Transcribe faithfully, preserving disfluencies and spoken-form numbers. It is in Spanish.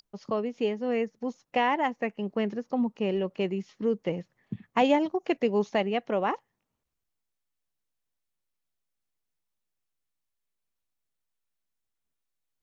los hobbies y eso es buscar hasta que encuentres como que lo que disfrutes. ¿Hay algo que te gustaría probar?